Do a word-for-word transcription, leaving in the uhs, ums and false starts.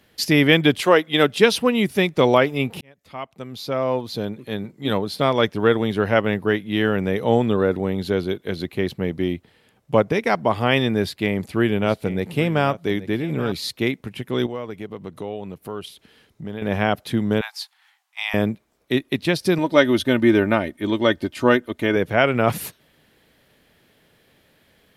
Steve, in Detroit, you know, just when you think the Lightning can't top themselves, and, and you know, it's not like the Red Wings are having a great year and they own the Red Wings, as it as the case may be, but they got behind in this game three to nothing. They came out, they, they didn't really skate particularly well. They gave up a goal in the first minute and a half, two minutes, and it, it just didn't look like it was going to be their night. It looked like Detroit, okay, they've had enough.